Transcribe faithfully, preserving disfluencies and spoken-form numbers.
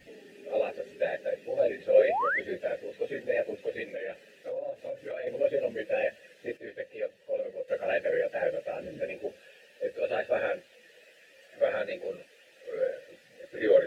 alatsa sitä, että puhelin soi ja kysytään, tuutko sinne ja tuutko sinne. Ja no, joo, ei mulla siinä ole mitään. Ja sitten yhtäkkiä kolme vuotta kalenteria täytetään, että, niin kuin, että osaisi vähän, vähän niin kuin priorisoida.